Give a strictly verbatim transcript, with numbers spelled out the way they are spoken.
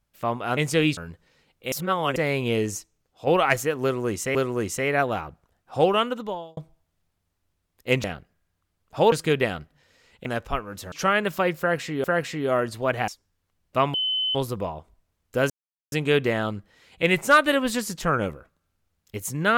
Fumble, and so he's and smell on saying is hold on. I said literally, say literally, say it out loud. Hold on to the ball and down. Hold, just go down. And that punt return, trying to fight for extra, for extra yards. What happens? Fumbles the ball, doesn't go down, and it's not that it was just a turnover. It's not